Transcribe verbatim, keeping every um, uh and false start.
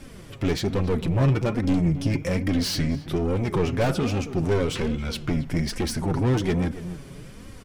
πλαίσιο των δοκιμών μετά την κλινική έγκριση του. Ο Νίκος Γκάτσος, ο σπουδαίος Έλληνας ποιητής και στιχουργός, γεννιέται